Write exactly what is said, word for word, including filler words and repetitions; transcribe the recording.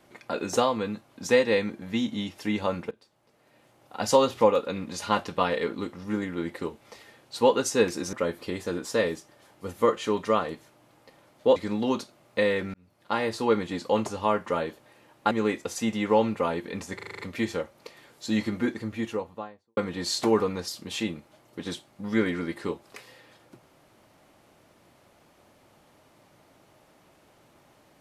at the Zalman Z M V E three hundred. I saw this product and just had to buy it. It looked really really cool. So what this is, is a drive case, as it says, with virtual drive. What you can load um, I S O images onto the hard drive, emulate a C D ROM drive into the computer. So you can boot the computer off of I S O images stored on this machine, which is really really cool.